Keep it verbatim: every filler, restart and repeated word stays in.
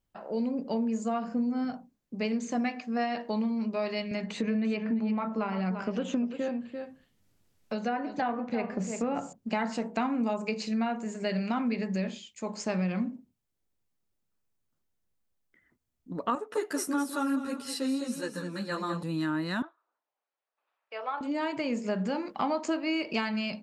Onun o mizahını benimsemek ve onun böyle ne türünü yakın bulmakla alakalı. Çünkü özellikle Avrupa Yakası gerçekten vazgeçilmez dizilerimden biridir. Çok severim. Bu Avrupa Yakası'ndan sonra peki şeyi izledin mi? Yalan Dünya'ya. Yalan Dünya'yı da izledim ama tabii yani